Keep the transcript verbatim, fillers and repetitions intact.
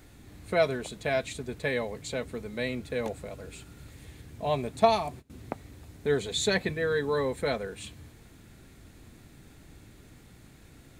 feathers attached to the tail except for the main tail feathers. On the top, there's a secondary row of feathers.